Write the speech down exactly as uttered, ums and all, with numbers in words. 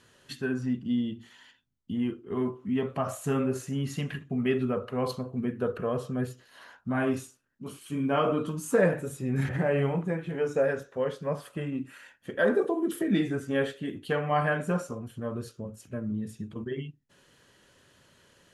e, e eu ia passando assim, sempre com medo da próxima, com medo da próxima, mas, mas no final deu tudo certo, assim, né? Aí ontem eu tive essa resposta, nossa, fiquei, ainda estou muito feliz, assim, acho que, que é uma realização no final das contas para mim, assim, tô bem.